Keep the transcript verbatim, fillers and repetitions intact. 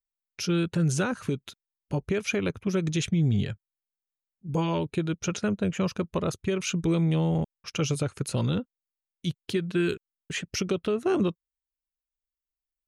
czy ten zachwyt po pierwszej lekturze gdzieś mi minie. Bo kiedy przeczytałem tę książkę po raz pierwszy, byłem nią szczerze zachwycony i kiedy się przygotowywałem do